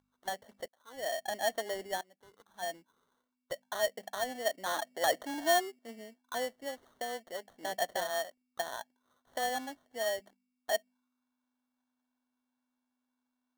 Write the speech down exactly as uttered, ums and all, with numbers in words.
like to retire. Another lady on the date with him, I, if I ended up not liking him, mm-hmm. I would feel so guilty about that. So I almost feel like